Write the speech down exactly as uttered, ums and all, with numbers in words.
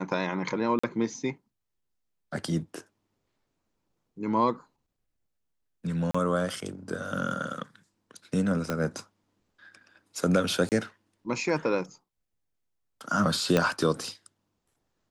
انت يعني خليني اقول لك ميسي، اكيد. نيمار، نيمار واخد آه، اتنين ولا تلاتة، تصدق مش فاكر. مشيها ثلاثة. همشيها احتياطي.